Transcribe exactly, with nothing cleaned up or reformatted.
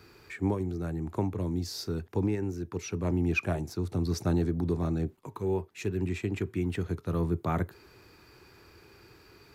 moim zdaniem kompromis pomiędzy potrzebami mieszkańców. Tam zostanie wybudowany około siedemdziesięciopięcioohektarowy park.